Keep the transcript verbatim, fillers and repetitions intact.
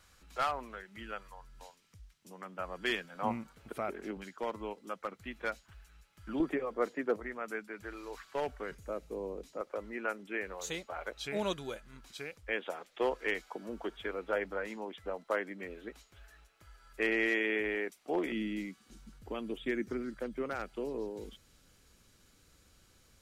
down il Milan non, non, non andava bene, no? Mm, io mi ricordo la partita, l'ultima partita prima de, de, dello stop è stato è stata Milan-Genoa, sì, mi pare. Sì. uno due. Sì. Esatto, e comunque c'era già Ibrahimovic da un paio di mesi. E poi quando si è ripreso il campionato